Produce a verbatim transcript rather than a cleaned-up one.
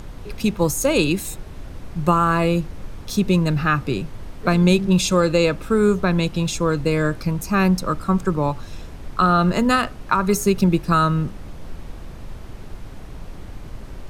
people safe by keeping them happy, by making sure they approve, by making sure they're content or comfortable. Um, and that obviously can become